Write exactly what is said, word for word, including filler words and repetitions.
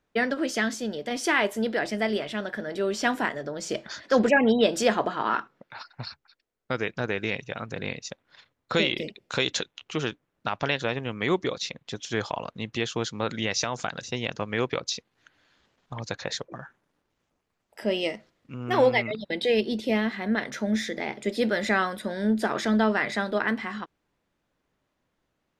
别人都会相信你，但下一次你表现在脸上的可能就是相反的东西。那我不知道你演技好不好啊？那得那得练一下，那得练一下。可以对对，可以成，就是哪怕练出来就是没有表情就最好了。你别说什么脸相反的，先演到没有表情，然后再开始玩儿。可以。那我感觉嗯，你们这一天还蛮充实的哎，就基本上从早上到晚上都安排好。